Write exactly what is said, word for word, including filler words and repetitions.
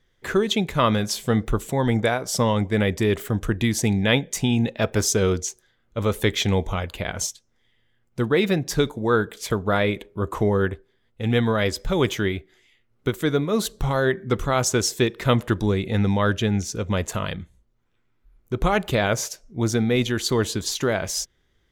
encouraging comments from performing that song than I did from producing nineteen episodes of a fictional podcast. The Raven took work to write, record, and memorize poetry, but for the most part, the process fit comfortably in the margins of my time. The podcast was a major source of stress.